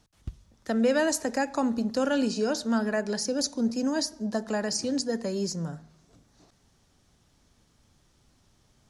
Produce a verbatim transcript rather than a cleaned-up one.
També va destacar com pintor religiós malgrat les seves contínues declaracions d'ateisme.